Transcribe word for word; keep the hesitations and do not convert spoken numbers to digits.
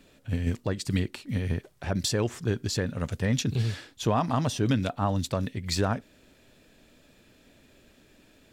uh, likes to make uh, himself the, the centre of attention. Mm-hmm. So I'm, I'm assuming that Alan's done exact